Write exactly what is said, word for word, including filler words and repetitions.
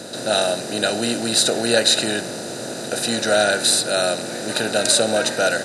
Um, you know, we we st- we executed a few drives. Um, we could have done so much better.